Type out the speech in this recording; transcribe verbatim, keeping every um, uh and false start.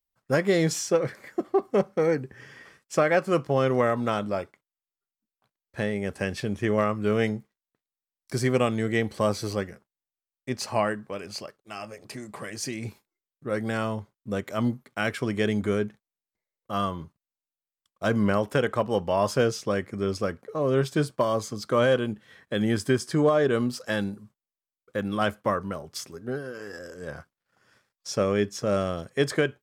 That game's so good. So I got to the point where I'm not like paying attention to what I'm doing, because even on New Game Plus, it's like it's hard, but it's like nothing too crazy right now. Like I'm actually getting good. Um, I melted a couple of bosses. Like there's like, oh, there's this boss. Let's go ahead and and use these two items, and and life bar melts. Like, yeah. So it's uh it's good.